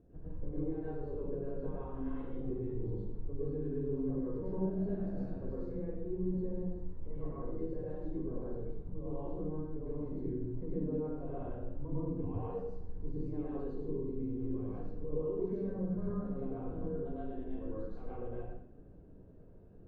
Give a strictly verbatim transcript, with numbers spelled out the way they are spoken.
And you guys also put that about nine individuals. Those individuals are our patrol lieutenants, our C I D lieutenants, and our dispatch supervisors. Those are also the ones we're going to to conduct uh, monthly audits to see how this tool is being utilized. Well, we have currently about one hundred eleven networks out of that